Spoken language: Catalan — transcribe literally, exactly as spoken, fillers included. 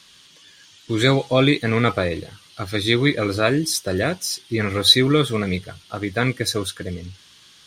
Poseu oli en una paella, afegiu-hi els alls tallats i enrossiu-los una mica, evitant que se us cremin.